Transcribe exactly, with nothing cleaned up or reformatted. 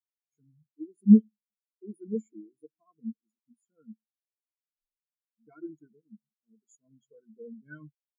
It was an issue. It was an issue. It was a problem. It was a concern. God intervened. Uh, the sun started going down.